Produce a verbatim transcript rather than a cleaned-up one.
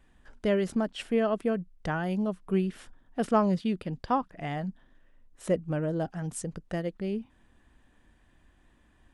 "There is much fear of your dying of grief, as long as you can talk, Anne," said Marilla unsympathetically.